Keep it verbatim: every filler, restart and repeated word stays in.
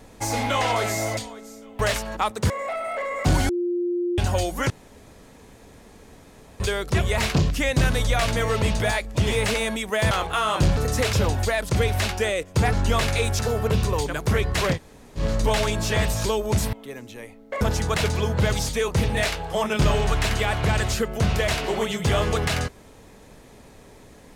Some noise. Press out the who you hold. Yeah, can none of y'all mirror me back? Yeah, hear me rap. I'm, I'm potential. Rap's Grateful Dead. Back young H over the globe. Now break bread. Boeing jets, global. Get him, Jay. Country, but the blueberries still connect. On the low, but the yacht got a triple deck. But when you young, what?